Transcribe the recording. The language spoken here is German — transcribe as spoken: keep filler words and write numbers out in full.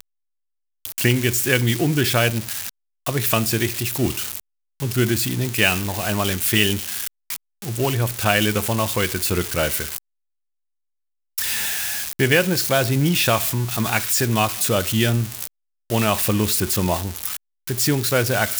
Klingt jetzt irgendwie unbescheiden, aber ich fand sie richtig gut und würde sie Ihnen gern noch einmal empfehlen, obwohl ich auf Teile davon auch heute zurückgreife. Wir werden es quasi nie schaffen, am Aktienmarkt zu agieren, ohne auch Verluste zu machen, beziehungsweise Aktien